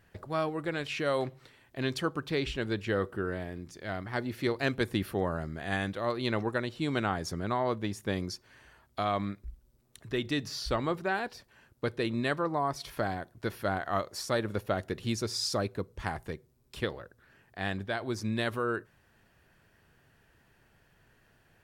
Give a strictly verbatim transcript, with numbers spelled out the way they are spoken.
Like, well, we're going to show an interpretation of the Joker and um, have you feel empathy for him, and all, you know, we're going to humanize him and all of these things. Um, they did some of that, but they never lost fact the fact uh, sight of the fact that he's a psychopathic killer, and that was never.